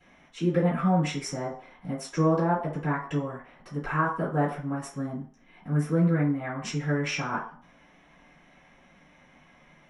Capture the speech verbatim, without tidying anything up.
She had been at home, she said, and had strolled out at the back door to the path that led from West Lynne, and was lingering there when she heard a shot.